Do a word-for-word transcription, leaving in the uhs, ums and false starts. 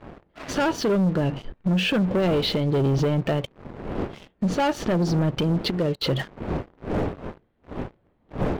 Nsasiro Mugabi mushusha nko yayeshengerize entare. Nsasira buzima tinkigarukira.